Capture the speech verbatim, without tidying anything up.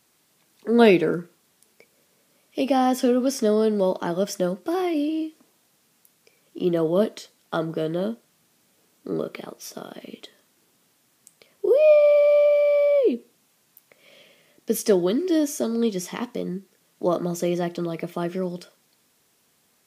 Later. Hey guys, heard it was snowing. Well, I love snow. Bye. You know what? I'm gonna look outside. Whee! But still, when does suddenly just happen? What, Marseille's acting like a five-year-old?